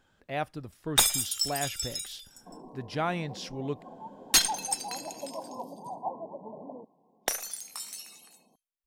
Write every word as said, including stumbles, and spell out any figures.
After the first two splash picks, the Giants were looking